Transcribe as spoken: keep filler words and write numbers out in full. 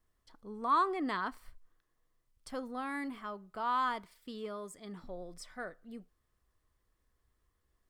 long enough to learn how God feels and holds hurt. You